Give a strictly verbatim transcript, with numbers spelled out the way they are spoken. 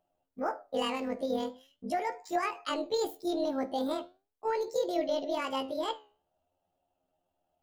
वो इलेवन होती है। जो लोग क्यूआर एमपी स्कीम में होते हैं उनकी ड्यू डेट भी आ जाती है